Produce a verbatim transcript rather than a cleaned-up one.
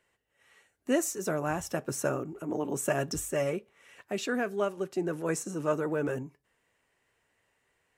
This is our last episode, I'm a little sad to say. I sure have loved lifting the voices of other women.